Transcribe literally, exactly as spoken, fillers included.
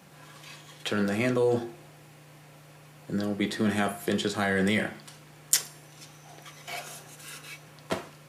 turn the handle, and then we'll be two and a half inches higher in the air.